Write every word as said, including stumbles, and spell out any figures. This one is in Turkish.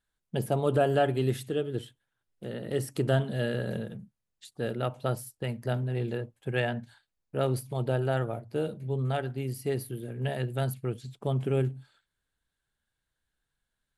Mesela modeller geliştirebilir. E, eskiden e, işte Laplace denklemleriyle türeyen Raoust modeller vardı. Bunlar D C S üzerine Advanced Process Control